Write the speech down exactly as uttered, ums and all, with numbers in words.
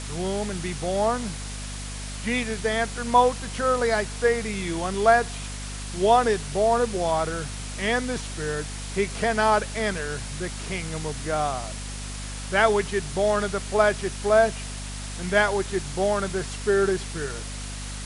the womb and be born? Jesus answered, Most surely I say to you, unless one is born of water and the Spirit, he cannot enter the kingdom of God. That which is born of the flesh is flesh, and that which is born of the Spirit is spirit.